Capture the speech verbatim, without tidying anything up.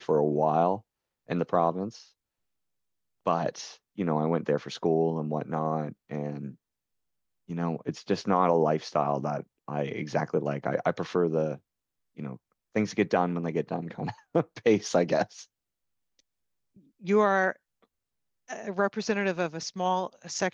for a while in the province, but you know, I went there for school and whatnot, and you know, it's just not a lifestyle that I exactly like. I, I prefer the, you know, things get done when they get done kind of pace, I guess. You are a representative of a small sector